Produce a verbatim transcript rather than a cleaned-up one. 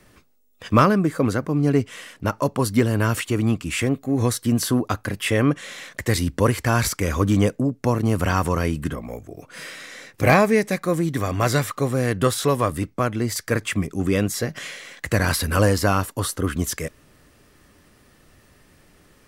Málem bychom zapomněli na opozdilé návštěvníky šenků, hostinců a krčem, kteří po rychtářské hodině úporně vrávorají k domovu. Právě takoví dva mazavkové doslova vypadli z krčmy u Věnce, která se nalézá v Ostrožnické